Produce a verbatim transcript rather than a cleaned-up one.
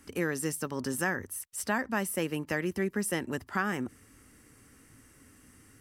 irresistible desserts. Start by saving thirty-three percent with Prime.